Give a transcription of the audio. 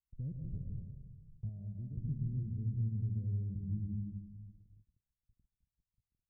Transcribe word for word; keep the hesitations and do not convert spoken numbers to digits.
But uh, we get to do it in the way we